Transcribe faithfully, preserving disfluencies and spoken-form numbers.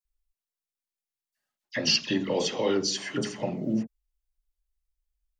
Ein Steg aus Holz führt vom Ufer